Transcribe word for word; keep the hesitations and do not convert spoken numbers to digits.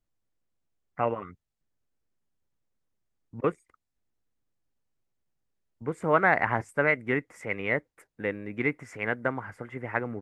طبعا. بص بص هو انا هستبعد جيل التسعينيات، لان جيل التسعينات ده ما حصلش فيه حاجه